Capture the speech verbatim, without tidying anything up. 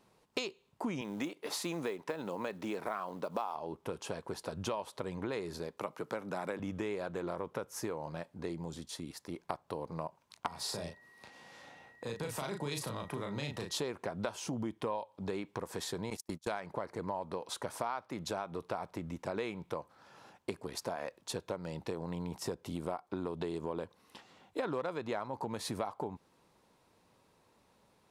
E quindi si inventa il nome di roundabout, cioè questa giostra inglese, proprio per dare l'idea della rotazione dei musicisti attorno a sé. Eh, per fare questo naturalmente cerca da subito dei professionisti già in qualche modo scafati, già dotati di talento, e questa è certamente un'iniziativa lodevole. E allora vediamo come si va con